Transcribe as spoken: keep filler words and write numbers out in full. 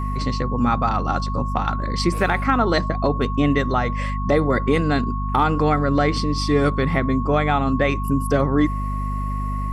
relationship with my biological father. She said I kind of left it open-ended, like they were in an ongoing relationship and had been going out on dates and stuff recently.